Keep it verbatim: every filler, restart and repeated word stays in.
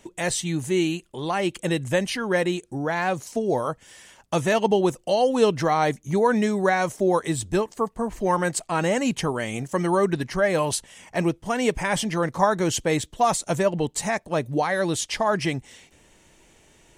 S U V like an adventure-ready RAV four. Available with all-wheel drive, your new RAV four is built for performance on any terrain, from the road to the trails, and with plenty of passenger and cargo space, plus available tech like wireless charging.